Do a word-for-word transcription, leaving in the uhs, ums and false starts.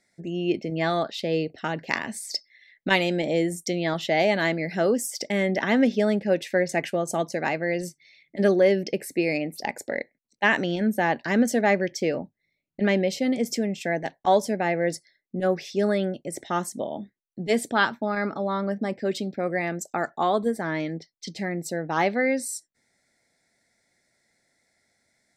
the Danielle Shea podcast. My name is Danielle Shea, and I'm your host, and I'm a healing coach for sexual assault survivors and a lived experienced expert. That means that I'm a survivor too, and my mission is to ensure that all survivors know healing is possible. This platform, along with my coaching programs, are all designed to turn survivors